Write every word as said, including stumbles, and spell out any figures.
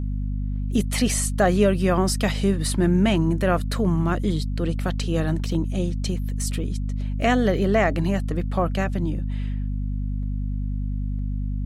I trista georgianska hus med mängder av tomma ytor i kvarteren kring eighteenth Street eller i lägenheter vid Park Avenue.